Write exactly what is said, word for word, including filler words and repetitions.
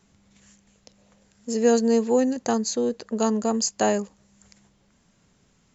звездные войны танцуют гангам стайл